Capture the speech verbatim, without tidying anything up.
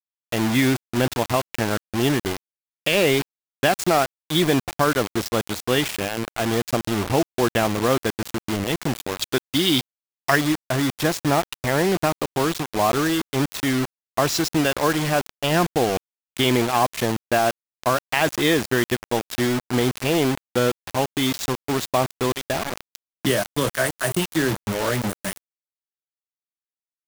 and use mental health care in our community. A, that's not even part of this legislation. I mean, it's something you hope for down the road that this would be an income source. But B, are you are you just not caring about the horrors of lottery into our system that already has ample gaming options that are, as is, very difficult to maintain the healthy social responsibility balance? Yeah, look, I, I think you're ignoring the